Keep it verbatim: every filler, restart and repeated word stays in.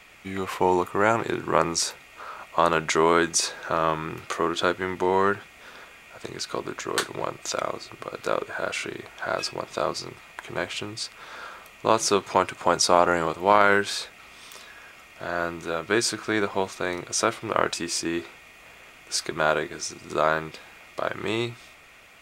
you a full look around. It runs on a Droids um, prototyping board. I think it's called the Droid one thousand, but I doubt it actually has one thousand connections. Lots of point-to-point soldering with wires, and uh, basically the whole thing, aside from the R T C, the schematic is designed by me.